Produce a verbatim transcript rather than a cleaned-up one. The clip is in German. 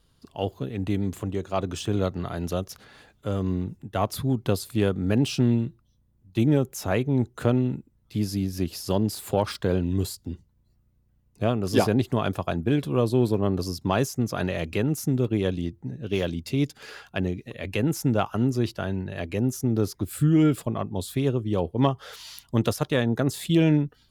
auch in dem von dir gerade geschilderten Einsatz, ähm, dazu, dass wir Menschen Dinge zeigen können, die sie sich sonst vorstellen müssten. Ja, und das ist Ja, ja nicht nur einfach ein Bild oder so, sondern das ist meistens eine ergänzende Reali Realität, eine ergänzende Ansicht, ein ergänzendes Gefühl von Atmosphäre, wie auch immer. Und das hat ja in ganz vielen